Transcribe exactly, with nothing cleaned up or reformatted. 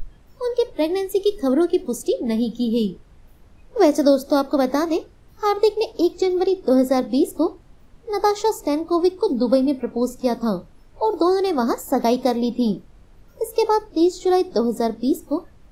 उनकी प्रेगनेंसी की खबरों की पुष्टि नहीं की है। वैसे दोस्तों आपको बता दें, हार्दिक ने एक जनवरी दो हज़ार बीस को नताशा स्टैनकोविक को दुबई में प्रपोज किया था और दोनों ने वहां सगाई कर ली थी। इसके बाद तीस जुलाई दो हज़ार बीस को